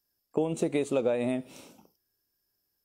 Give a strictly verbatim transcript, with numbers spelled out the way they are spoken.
कौन से केस लगाए हैं?